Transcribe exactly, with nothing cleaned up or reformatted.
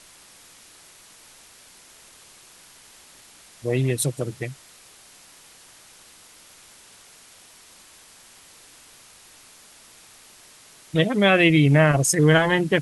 Güey, ¿eso por qué? Déjame adivinar, seguramente